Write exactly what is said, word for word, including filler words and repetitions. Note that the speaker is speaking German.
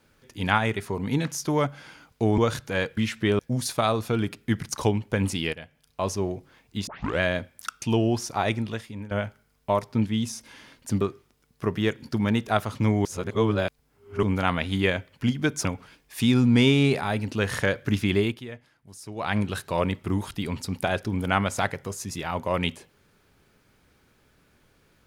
in eine Reform hineinzutun und versucht, äh, zum Beispiel Ausfälle völlig über zu kompensieren. Also ist äh, los eigentlich in einer Art und Weise. Zum Beispiel probiert man nicht einfach nur so die Unternehmen hier bleiben, sondern viel mehr eigentlich äh, Privilegien, die es so eigentlich gar nicht brauchte. Und zum Teil die Unternehmen sagen, dass sie sie auch gar nicht